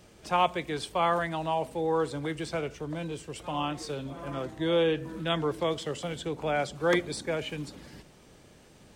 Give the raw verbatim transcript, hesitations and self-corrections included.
Topic is firing on all fours, and we've just had a tremendous response and, and a good number of folks in our Sunday school class. Great discussions.